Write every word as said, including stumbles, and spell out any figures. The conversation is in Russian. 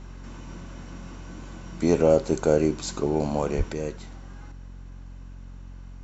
пираты карибского моря пять